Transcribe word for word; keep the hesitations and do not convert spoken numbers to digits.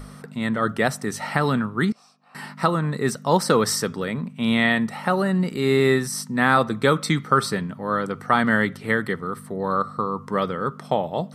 and our guest is Helen Reese. Helen is also a sibling, and Helen is now the go-to person or the primary caregiver for her brother, Paul.